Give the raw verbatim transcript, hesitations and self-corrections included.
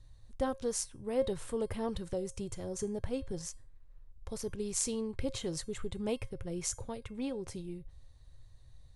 Doubtless read a full account of those details in the papers, possibly seen pictures which would make the place quite real to you.